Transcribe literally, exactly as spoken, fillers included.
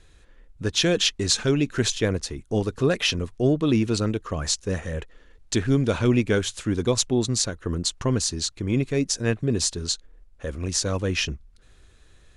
The Church is holy Christianity, or the collection of all believers under Christ their head, to whom the Holy Ghost through the Gospels and Sacraments promises, communicates and administers heavenly salvation.